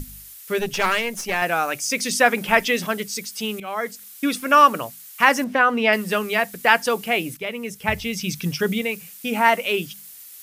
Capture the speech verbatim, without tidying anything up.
for the Giants. He had uh, like six or seven catches, one hundred sixteen yards. He was phenomenal. Hasn't found the end zone yet, but that's okay. He's getting his catches. He's contributing. He had a